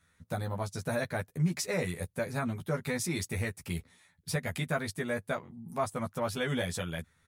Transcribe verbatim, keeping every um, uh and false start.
Niin mä vastasin tähän eka, että miksi ei? Että sehän on törkeä siisti hetki sekä kitaristille että vastaanottavaiselle yleisölle.